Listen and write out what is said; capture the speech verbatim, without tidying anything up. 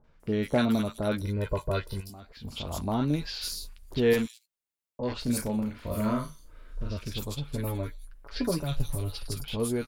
και κάναμε ένα tag με παπάκι μου Μάξιμος Σαλαμάνης και ως την επόμενη φορά θα σας αφήσω όπως αφήνω με ξύπνω κάθε φορά σε αυτό το επεισόδιο.